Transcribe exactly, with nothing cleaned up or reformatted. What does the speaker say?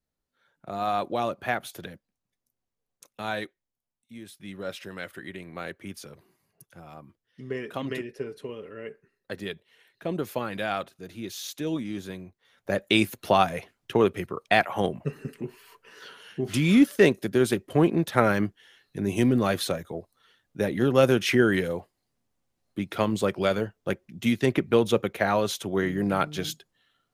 Uh, while at Pabst today, I used the restroom after eating my pizza. Um, you made it, you made to, it to the toilet, right? I did. Come to find out that he is still using that eighth ply toilet paper at home. Do you think that there's a point in time in the human life cycle that your leather Cheerio becomes like leather? Like, do you think it builds up a callus to where you're not just